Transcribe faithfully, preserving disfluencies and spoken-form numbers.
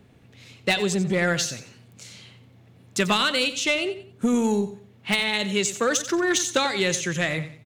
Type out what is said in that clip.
That was embarrassing. Devon Achane, who had his first career start yesterday,